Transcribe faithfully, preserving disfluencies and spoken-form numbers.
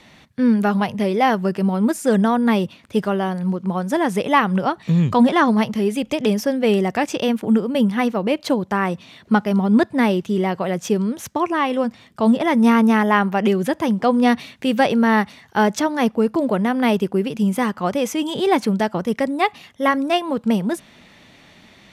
Ừm, và Hồng Hạnh thấy là với cái món mứt dừa non này thì còn là một món rất là dễ làm nữa. Ừm. Có nghĩa là Hồng Hạnh thấy dịp Tết đến xuân về là các chị em phụ nữ mình hay vào bếp trổ tài, mà cái món mứt này thì là gọi là chiếm spotlight luôn. Có nghĩa là nhà nhà làm và đều rất thành công nha. Vì vậy mà ờ, trong ngày cuối cùng của năm này thì quý vị thính giả có thể suy nghĩ là chúng ta có thể cân nhắc làm nhanh một mẻ mứt